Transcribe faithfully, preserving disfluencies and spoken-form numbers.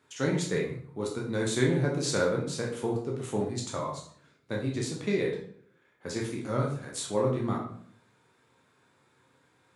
Strange thing was that no sooner had the servant set forth to perform his task than he disappeared, as if the earth had swallowed him up.